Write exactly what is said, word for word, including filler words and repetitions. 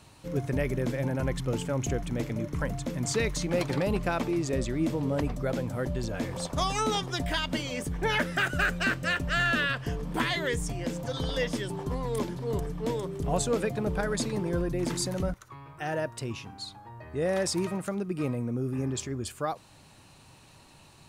with the negative and an unexposed film strip to make a new print. And six, you make as many copies as your evil, money-grubbing heart desires. All of the copies! Piracy is delicious. Mm, mm, mm. Also a victim of piracy in the early days of cinema, adaptations. Yes, even from the beginning, the movie industry was fraught